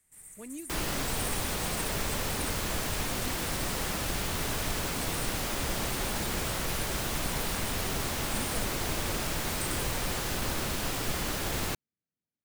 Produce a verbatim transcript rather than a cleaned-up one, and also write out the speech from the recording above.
When you